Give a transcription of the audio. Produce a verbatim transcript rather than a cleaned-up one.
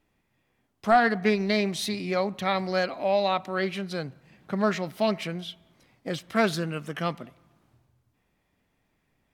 Prior to being named C E O, Tom led all operations and commercial functions as president of the company.